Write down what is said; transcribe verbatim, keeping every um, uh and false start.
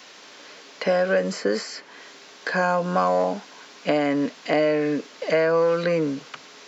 Terrence Carma and Arlene